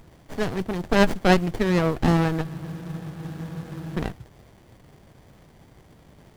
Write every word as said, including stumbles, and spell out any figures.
certainly putting classified material on